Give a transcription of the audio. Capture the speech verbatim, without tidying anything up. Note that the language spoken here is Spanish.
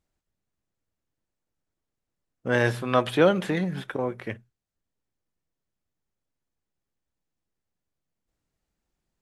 Es una opción, sí, es como que...